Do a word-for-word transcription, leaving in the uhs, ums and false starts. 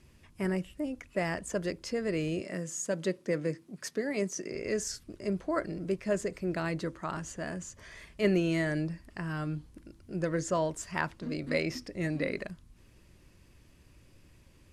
And I think that subjectivity as subjective experience is important because it can guide your process. In the end, um, the results have to be based in data.